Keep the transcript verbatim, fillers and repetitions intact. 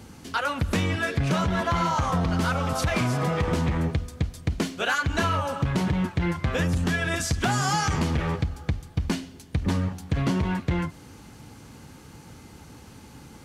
I don't feel it coming on, I don't taste it, but I know it's really strong.